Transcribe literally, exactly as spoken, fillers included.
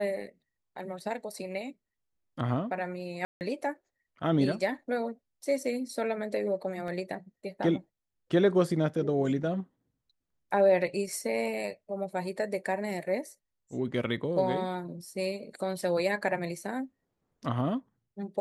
de almorzar, cociné Ajá. para mi abuelita Ah, y mira. ya, luego, sí, sí, solamente vivo con mi abuelita, aquí ¿Qué, estamos. qué le cocinaste a tu abuelita? A ver, hice como fajitas de carne de res Uy, qué rico, ok. con, sí, con cebolla caramelizada, Ajá. un